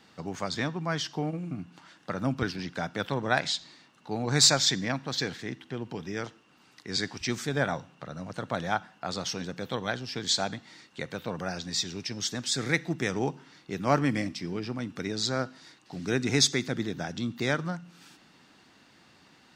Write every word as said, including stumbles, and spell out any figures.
Acabou fazendo, mas com, para não prejudicar a Petrobras, com o ressarcimento a ser feito pelo Poder Executivo Federal, para não atrapalhar as ações da Petrobras. Os senhores sabem que a Petrobras, nesses últimos tempos, se recuperou enormemente. Hoje é uma empresa com grande respeitabilidade interna